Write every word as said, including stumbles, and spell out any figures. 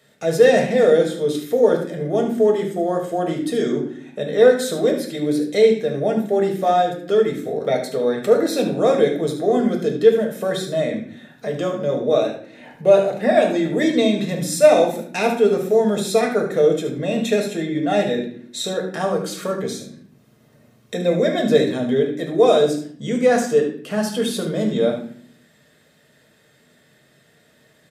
Isaiah Harris was fourth in one forty-four forty-two, and Eric Sawinski was eighth in one forty-five thirty-four. Backstory: Ferguson Rodick was born with a different first name, I don't know what, but apparently renamed himself after the former soccer coach of Manchester United, Sir Alex Ferguson. In the women's eight hundred, it was, you guessed it, Caster Semenya,